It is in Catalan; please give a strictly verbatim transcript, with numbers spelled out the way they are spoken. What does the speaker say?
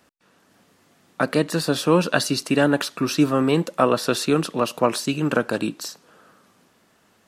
Aquests assessors assistiran exclusivament a les sessions les quals siguin requerits.